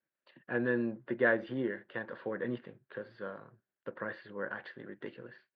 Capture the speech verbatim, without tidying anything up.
And then the guys here can't afford anything because uh, the prices were actually ridiculous.